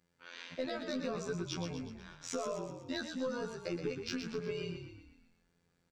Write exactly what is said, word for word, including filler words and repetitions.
and everything else in between. So this was a big treat for me.